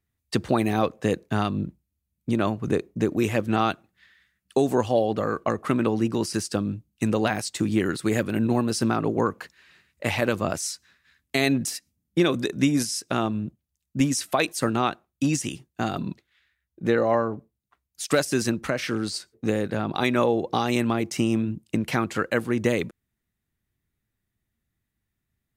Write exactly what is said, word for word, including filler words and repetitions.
to point out that, um, you know, that, that we have not overhauled our, our criminal legal system in the last two years. We have an enormous amount of work ahead of us. And, you know, th- these um, these fights are not easy. Um, there are stresses and pressures that um, I know I and my team encounter every day.